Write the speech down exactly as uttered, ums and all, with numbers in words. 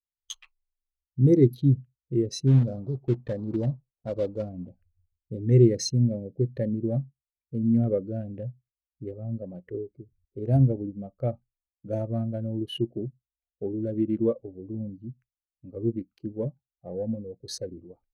Mmere ki eyasinganga okwettanirwa Abaganda? Emmere eyasinganga okwettanirwa ennyo Abaganda yabanga matooke era nga buli maka gaabanga n'olusuku olulabirirwa obulungi nga lubikkibwa awamu n'okusalirwa.